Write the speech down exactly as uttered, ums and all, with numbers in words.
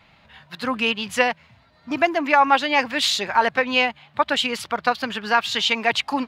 w drugiej lidze. Nie będę mówiła o marzeniach wyższych, ale pewnie po to się jest sportowcem, żeby zawsze sięgać ku